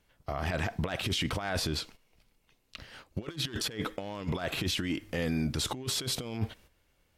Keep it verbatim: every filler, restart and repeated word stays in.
uh, had Black history classes. What is your take on Black history in the school system